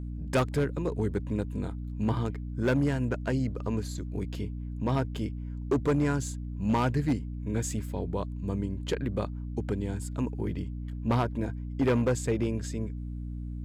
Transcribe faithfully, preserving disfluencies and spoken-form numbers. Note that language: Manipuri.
ꯗꯥꯛꯇꯔ ꯑꯃ ꯑꯣꯏꯕꯇ ꯅꯠꯇꯅ ꯃꯍꯥꯛ ꯂꯝꯌꯥꯟꯕ ꯑꯏꯕ ꯑꯃꯁꯨ ꯑꯣꯏꯈꯤ꯫ ꯃꯍꯥꯛꯀꯤ ꯎꯄꯅ꯭ꯌꯥꯁ ꯃꯥꯙꯕꯤ ꯉꯁꯤ ꯐꯥꯎꯕ ꯃꯃꯤꯡ ꯆꯠꯂꯤꯕ ꯎꯄꯅ꯭ꯌꯥꯁ ꯑꯃ ꯑꯣꯏꯔꯤ꯫ ꯃꯍꯥꯛꯅ ꯏꯔꯝꯕ ꯁꯩꯔꯦꯡꯁꯤꯡ